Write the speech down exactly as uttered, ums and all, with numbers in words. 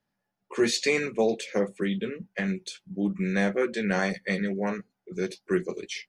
Christine valued her freedom and would never deny anyone that privilege.